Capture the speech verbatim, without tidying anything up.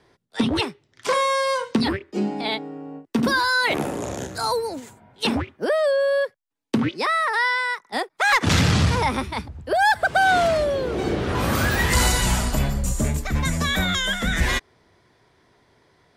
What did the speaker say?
볼! 어우! 우! 야! 어? 아! 우후!